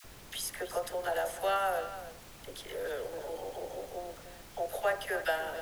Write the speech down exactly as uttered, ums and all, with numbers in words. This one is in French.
puisque quand on a la foi, euh, et on, on, on, on croit que ben,